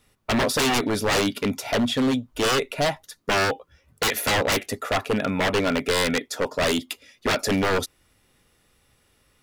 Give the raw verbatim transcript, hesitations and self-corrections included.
I'm not saying it was like intentionally gate kept, but it felt like to crack into modding on a game, it took like you had to know